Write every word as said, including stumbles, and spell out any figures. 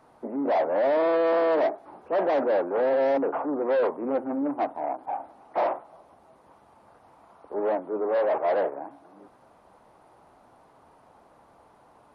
ကြီးတာပဲတဲ့ဖြတ်တတ်တော့လေလို့သူ့သဘောဒီလိုသင်မျိုးမှထားရဦးရင်သူ့သဘောကဘာလဲက